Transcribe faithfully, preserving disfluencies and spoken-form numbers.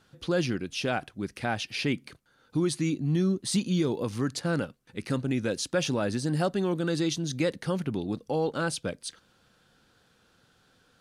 Pleasure to chat with Kash Shaikh, who is the new C E O of Virtana, a company that specializes in helping organizations get comfortable with all aspects